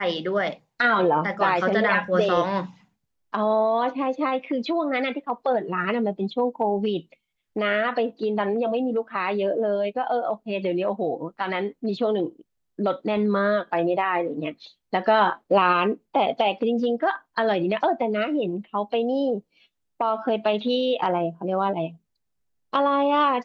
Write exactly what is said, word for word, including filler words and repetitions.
ส่ด้วยอ้าวเหรอแต่ก่อนเขาจะดังครัวซองอ๋อใช่ใช่คือช่วงนั้นนะที่เขาเปิดร้านอะมันเป็นช่วงโควิดนะไปกินตอนนั้นยังไม่มีลูกค้าเยอะเลยก็เออโอเคเดี๋ยวนี้โอ้โหตอนนั้นมีช่วงหนึ่งรถแน่นมากไปไม่ได้อะไรเงี้ยแล้วก็ร้านแต่แต่จริงๆก็อร่อยดีนะเออแต่น้าเห็นเขาไปนี่ปอเคยไปที่อะไรเขาเรียกว่าอะไรอะไรอะ